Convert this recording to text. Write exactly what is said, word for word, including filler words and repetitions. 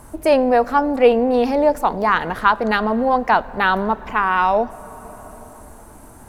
จริง Welcome Drink มีให้เลือกสองอย่างนะคะเป็นน้ำมะม่วงกับน้ำมะพร้าว